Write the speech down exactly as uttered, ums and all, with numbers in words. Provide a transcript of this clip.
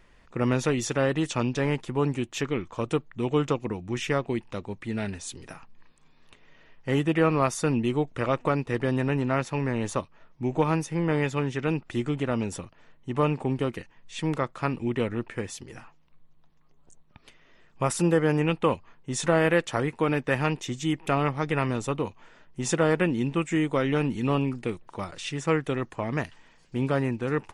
그러면서 이스라엘이 전쟁의 기본 규칙을 거듭 노골적으로 무시하고 있다고 비난했습니다. 에이드리언 왓슨 미국 백악관 대변인은 이날 성명에서 무고한 생명의 손실은 비극이라면서 이번 공격에 심각한 우려를 표했습니다. 왓슨 대변인은 또 이스라엘의 자위권에 대한 지지 입장을 확인하면서도 이스라엘은 인도주의 관련 인원들과 시설들을 포함해 민간인들을